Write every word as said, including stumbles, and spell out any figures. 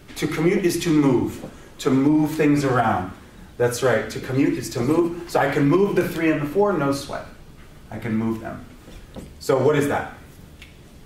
To commute is to move, to move things around. That's right, to commute is to move. So I can move the three and the four, no sweat. I can move them. So what is that?